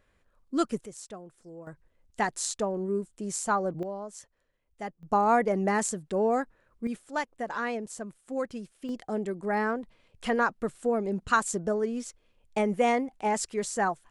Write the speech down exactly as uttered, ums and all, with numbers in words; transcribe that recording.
Look at this stone floor, that stone roof, these solid walls. That barred and massive door reflect that I am some forty feet underground, cannot perform impossibilities, and then ask yourself,